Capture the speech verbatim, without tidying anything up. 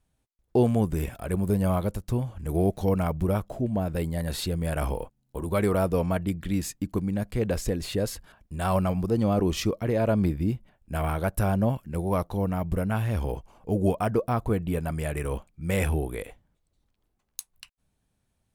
Ũmũthĩ arĩ mũthenya wa gatatũ nĩguo gũkorwo na mbura kuma thaa inyanya cia mĩaraho. Ũrugarĩ ũrathoma degrees ikũmi na kenda Celsius, na ona mũthenya wa rũciũ arĩ aramithi na wa gatano nĩguo gũgakorwo na mbura na heho, ũguo andũ a kwendia na mĩarĩro mehũge.